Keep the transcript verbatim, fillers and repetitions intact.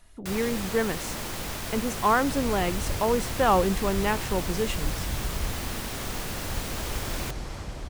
a wearied grimace, and his arms and legs always fell into unnatural positions.